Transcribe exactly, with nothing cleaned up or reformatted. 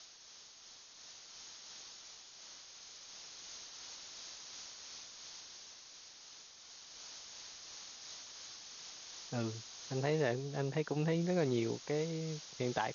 Ừ, anh thấy là anh thấy cũng thấy rất là nhiều cái hiện tại